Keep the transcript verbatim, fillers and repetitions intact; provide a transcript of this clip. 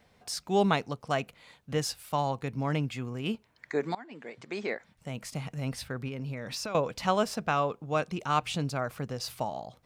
School might look like this fall. Good morning, Julie. Good morning. Great to be here. Thanks to, thanks for being here. So tell us about what the options are for this fall.